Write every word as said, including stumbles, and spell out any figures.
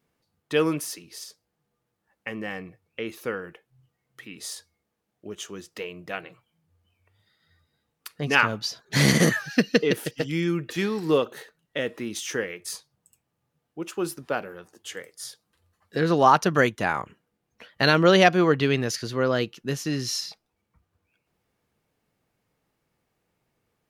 Dylan Cease, and then a third piece, which was Dane Dunning. Thanks, now, Cubs. If you do look at these trades, which was the better of the trades? There's a lot to break down. And I'm really happy we're doing this because we're like, this is...